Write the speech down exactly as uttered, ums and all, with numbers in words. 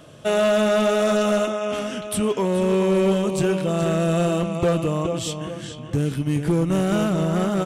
تو اوج غم داداش دق میکنم